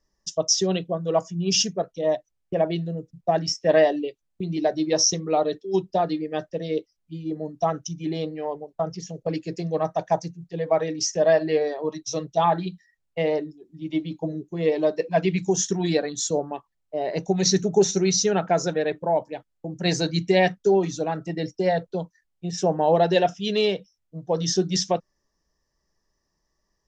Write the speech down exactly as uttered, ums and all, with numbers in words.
soddisfazione quando la finisci perché te la vendono tutta a listerelle, quindi la devi assemblare tutta, devi mettere i montanti di legno, i montanti sono quelli che tengono attaccate tutte le varie listerelle orizzontali, e li devi comunque, la, la devi costruire, insomma. Eh, è come se tu costruissi una casa vera e propria, compresa di tetto, isolante del tetto, insomma, ora della fine un po' di soddisfazione